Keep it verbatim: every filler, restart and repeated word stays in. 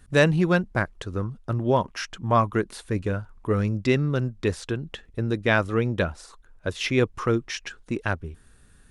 Then he went back to them and watched Margaret's figure growing dim and distant in the gathering dusk as she approached the abbey.